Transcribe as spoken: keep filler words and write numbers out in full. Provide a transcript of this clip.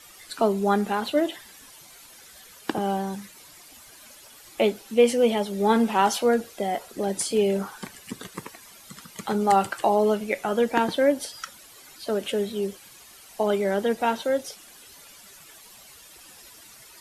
It's called one password. Uh, it basically has one password that lets you unlock all of your other passwords. So it shows you all your other passwords.